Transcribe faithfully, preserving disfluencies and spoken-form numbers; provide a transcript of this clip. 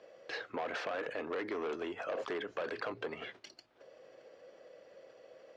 modified, and regularly updated by the company.